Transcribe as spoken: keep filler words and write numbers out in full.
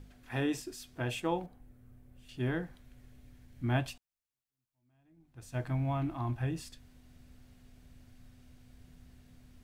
paste special here, match the second one on paste.